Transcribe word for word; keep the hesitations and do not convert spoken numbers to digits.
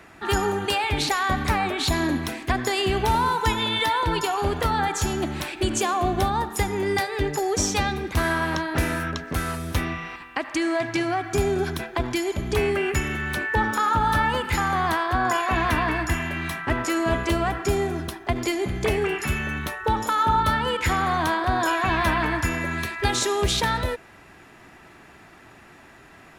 榴莲沙滩上，他对我温柔有多情，你叫我怎能不想他？啊嘟啊嘟啊嘟啊嘟嘟，我好爱他。啊嘟啊嘟啊嘟啊嘟嘟，我好爱他。那树上。